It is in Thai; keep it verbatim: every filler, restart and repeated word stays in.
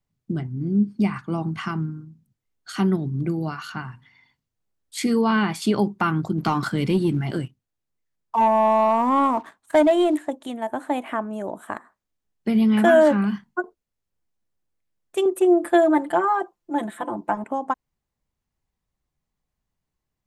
เหมือนอยากลองทำขนมดูอะค่ะชื่อว่าชิโอปังคุณตองเคยได้ยินไหมเอ่ยอ๋อเคยได้ยินเคยกินแล้วก็เคยทำอยู่ค่ะเป็นยังไงคือบ้างคะจริงๆคือมันก็เหมือนขนมปังทั่วไป